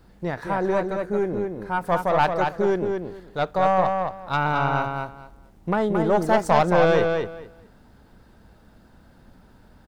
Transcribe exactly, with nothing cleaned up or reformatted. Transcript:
เนี่ยค่าเลือดก็ขึ้นค่าฟอสฟอรัสก็ขึ้นแล้วก็ไม่มีโรคแทรกซ้อนเลย